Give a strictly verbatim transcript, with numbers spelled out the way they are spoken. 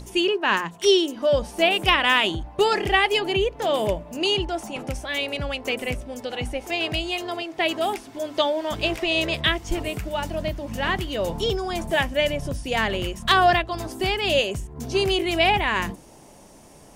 Silva y José Garay por Radio Grito mil doscientos A M, noventa y tres punto tres F M y el noventa y dos punto uno F M H D cuatro de tu radio y nuestras redes sociales. Ahora con ustedes, Jimmy Rivera.